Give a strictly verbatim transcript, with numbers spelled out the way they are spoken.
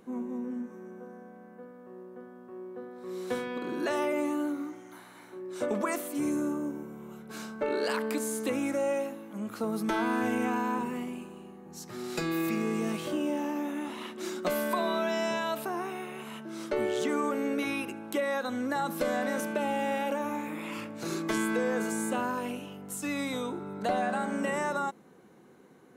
Laying with you, well, I could stay there and close my eyes. Feel you here forever. You and me together, nothing is better. 'Cause there's a side to you that I never